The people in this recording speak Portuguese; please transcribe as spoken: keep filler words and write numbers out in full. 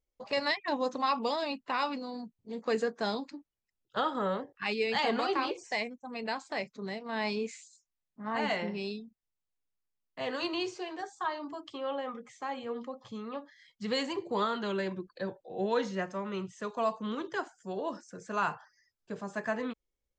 Porque, né, eu vou tomar banho e tal, e não, não coisa tanto. Aham. Aí eu, É, então, no botar um início. terno também dá certo, né? Mas, ai, É. fiquei. É, no início ainda sai um pouquinho, eu lembro que saía um pouquinho. De vez em quando, eu lembro, eu- hoje, atualmente, se eu coloco muita força, sei lá, que eu faço academia.